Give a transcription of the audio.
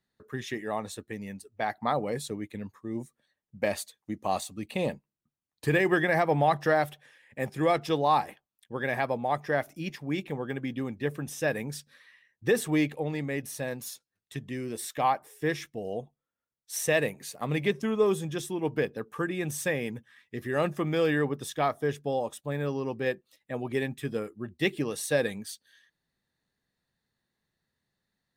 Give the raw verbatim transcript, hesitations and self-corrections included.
appreciate your honest opinions back my way so we can improve best we possibly can. Today, we're going to have a mock draft, and throughout July, we're going to have a mock draft each week, and we're going to be doing different settings. This week only made sense to do the Scott Fish Bowl settings. I'm going to get through those in just a little bit. They're pretty insane. If you're unfamiliar with the Scott Fish Bowl, I'll explain it a little bit, and we'll get into the ridiculous settings.